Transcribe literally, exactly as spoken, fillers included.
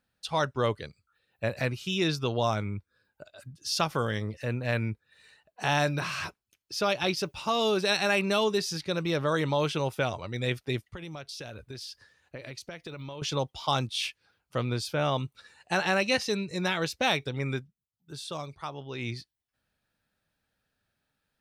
is heartbroken, and, and he is the one suffering, and and and so I, I suppose, and, and I know this is going to be a very emotional film. I mean, they've they've pretty much said it. This I expect an emotional punch from this film, and and I guess in in that respect, I mean the the song probably